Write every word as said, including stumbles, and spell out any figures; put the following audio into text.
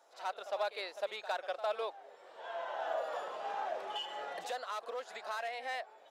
छात्र सभा के सभी कार्यकर्ता लोग जन आक्रोश दिखा रहे हैं।